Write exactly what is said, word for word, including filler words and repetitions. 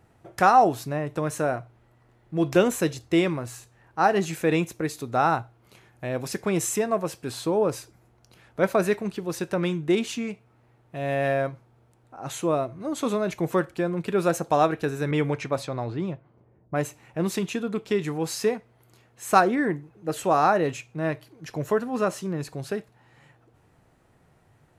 caos, né? Então essa mudança de temas, áreas diferentes para estudar, é, você conhecer novas pessoas, vai fazer com que você também deixe é, a sua, não a sua zona de conforto, porque eu não queria usar essa palavra que às vezes é meio motivacionalzinha, mas é no sentido do que? De você sair da sua área de, né, de conforto, eu vou usar assim nesse conceito,